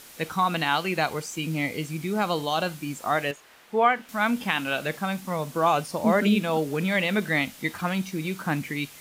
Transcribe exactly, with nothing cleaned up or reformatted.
the commonality that we're seeing here is you do have a lot of these artists who aren't from Canada. They're coming from abroad. So already, you know, when you're an immigrant, you're coming to a new country.